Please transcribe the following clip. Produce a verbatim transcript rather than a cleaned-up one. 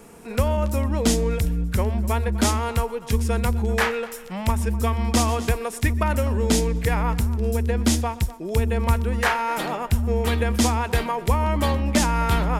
Know the rule. Come on the corner with jokes and a cool. Massive combo, them not stick by the rule. Car, where them fa, where them a do ya? Where them fa, them a warmonger.